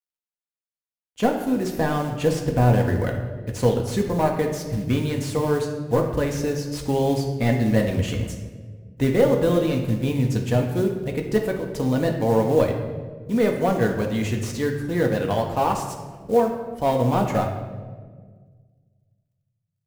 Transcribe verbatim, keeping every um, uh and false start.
Junk food is found just about everywhere. It's sold at supermarkets, convenience stores, workplaces, schools, and in vending machines. The availability and convenience of junk food make it difficult to limit or avoid. You may have wondered whether you should steer clear of it at all costs or follow the mantra,